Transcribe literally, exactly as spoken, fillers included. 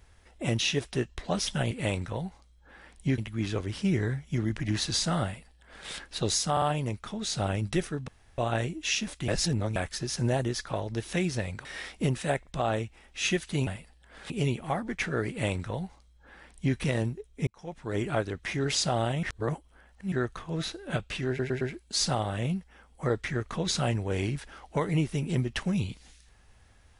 and shift it plus ninety angle, you degrees over here, you reproduce a sine. So sine and cosine differ by shifting s in the axis, and that is called the phase angle. In fact, by shifting any arbitrary angle, you can incorporate either pure sine, pure cos, a pure sine, or a pure cosine wave, or anything in between.